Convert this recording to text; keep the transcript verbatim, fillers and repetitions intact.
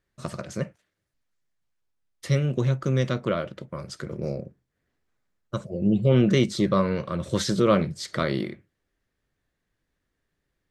赤坂ですね。せんごひゃくメーターくらいあるところなんですけども、なんかもう日本で一番あの星空に近い